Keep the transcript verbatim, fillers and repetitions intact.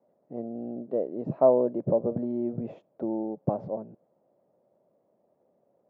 and that is how they probably wish to pass on.